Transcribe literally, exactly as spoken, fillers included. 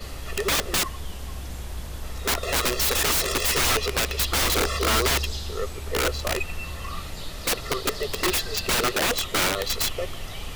Having sufficient materials at my disposal for our register of the parasite, but for indications gathered elsewhere, I suspect